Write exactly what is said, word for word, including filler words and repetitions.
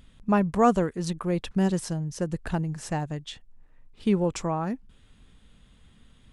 "My brother is a great medicine," said the cunning savage. "He will try?"